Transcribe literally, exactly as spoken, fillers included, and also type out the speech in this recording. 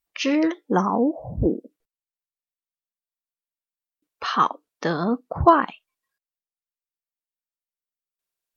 只老虎，跑得快。